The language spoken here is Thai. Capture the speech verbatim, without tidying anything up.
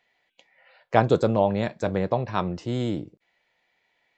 การจดจำนองนี้จำเป็นจะต้องทำที่